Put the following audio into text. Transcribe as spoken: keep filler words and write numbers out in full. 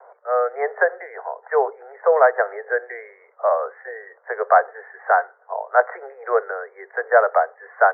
呃，年增率哈、哦，就营收来讲，年增率呃是这个百分之十三，哦，那净利润呢也增加了百分之三。